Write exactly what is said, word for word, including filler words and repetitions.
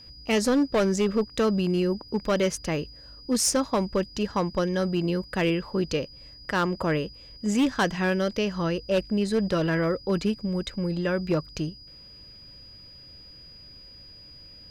এজন পঞ্জীভুক্ত বিনিয়োগ উপদেষ্টাই উচ্চ সম্পত্তি সম্পন্ন বিনিয়োগকাৰীৰ সৈতে কাম কৰে যি সাধাৰণতে হয় এক নিযুত ডলাৰৰ অধিক মুঠ মূল্যৰ ব্যক্তি।